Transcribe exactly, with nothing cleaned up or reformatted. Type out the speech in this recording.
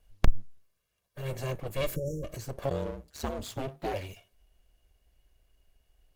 An example of E four is the poem Some Sweet Day.